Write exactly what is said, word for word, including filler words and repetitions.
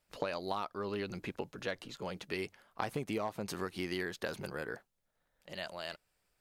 play a lot earlier than people project he's going to be. I think the offensive rookie of the year is Desmond Ridder in Atlanta.